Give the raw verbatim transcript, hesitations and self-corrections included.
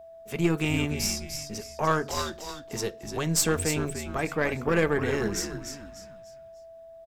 video games? Is it art? Is it windsurfing, bike riding, whatever it is?